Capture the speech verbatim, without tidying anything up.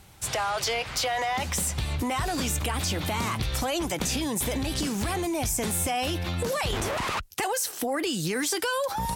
Nostalgic Gen X? Natalie's got your back, playing the tunes that make you reminisce and say, wait, that was forty years ago?